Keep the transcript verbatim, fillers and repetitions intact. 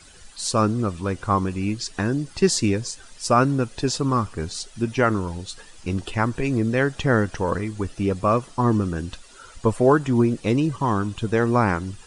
son of Lycomedes, and Tisias, son of Tisimachus, the generals, encamping in their territory with the above armament, before doing any harm to their land,